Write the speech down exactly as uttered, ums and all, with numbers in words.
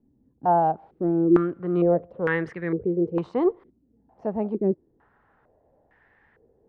uh, from the New York Times giving a presentation. So thank you guys.